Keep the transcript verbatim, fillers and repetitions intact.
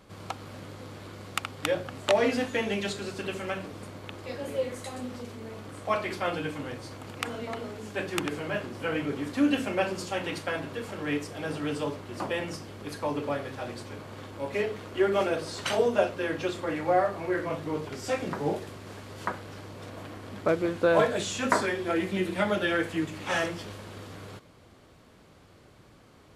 Yeah. Why is it bending just because it's a different metal? Because they expand at different rates. What expands at different rates? They're two different metals. Very good. You have two different metals trying to expand at different rates, and as a result, this bends. It's called the bimetallic strip. Okay? You're going to hold that there just where you are, and we're going to go to the second quote. I, I should say, now you can leave the camera there if you can.